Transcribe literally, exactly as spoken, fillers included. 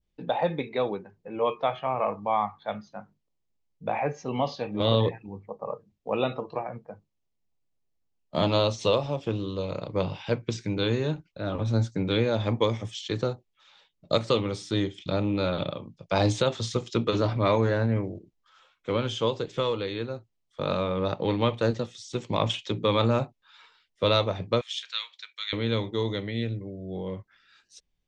بحب الجو ده اللي هو بتاع شهر أربعة خمسة. بحس المصيف بيكون اه، حلو الفترة دي، ولا أنت بتروح إمتى؟ انا الصراحه في ال... بحب اسكندريه، يعني مثلا اسكندريه احب اروحها في الشتاء اكتر من الصيف، لان بحسها في الصيف تبقى زحمه قوي يعني، وكمان الشواطئ فيها قليله. ف... والميه بتاعتها في الصيف ما اعرفش بتبقى مالها. فلا بحبها في الشتاء، وبتبقى جميله والجو جميل.